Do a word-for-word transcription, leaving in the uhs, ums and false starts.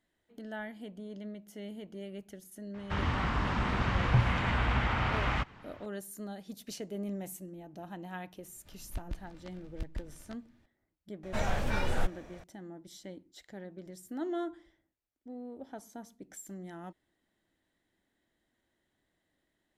Hediye limiti, hediye getirsin mi? Orasına hiçbir şey denilmesin mi ya da hani herkes kişisel tercihe mi bırakılsın gibi belki da bir tema, bir şey çıkarabilirsin ama bu hassas bir kısım ya.